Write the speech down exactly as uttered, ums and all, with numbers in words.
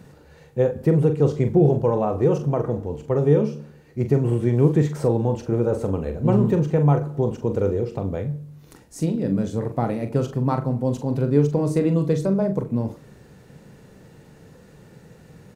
É, temos aqueles que empurram para o lado de Deus, que marcam pontos para Deus, e temos os inúteis que Salomão descreveu dessa maneira. Mas uhum. não temos quem marque pontos contra Deus também? Sim, mas reparem, aqueles que marcam pontos contra Deus estão a ser inúteis também, porque não...